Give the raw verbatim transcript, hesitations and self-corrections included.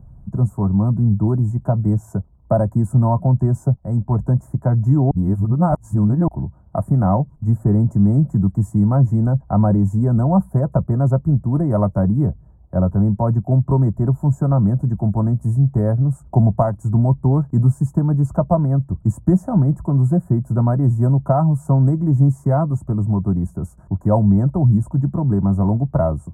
transformando em dores de cabeça. Para que isso não aconteça, é importante ficar de olho no óculo. Afinal, diferentemente do que se imagina, a maresia não afeta apenas a pintura e a lataria. Ela também pode comprometer o funcionamento de componentes internos, como partes do motor e do sistema de escapamento, especialmente quando os efeitos da maresia no carro são negligenciados pelos motoristas, o que aumenta o risco de problemas a longo prazo.